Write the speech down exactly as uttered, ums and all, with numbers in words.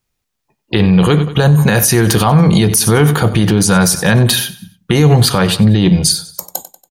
In Rückblenden erzählt Ram ihr zwölf Kapitel seines entbehrungsreichen Lebens.